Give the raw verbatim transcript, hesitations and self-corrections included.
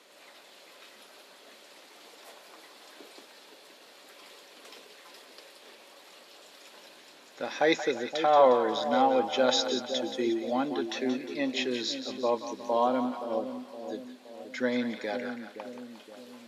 The height of the tower is now adjusted to be one to two inches above the bottom of the drain gutter.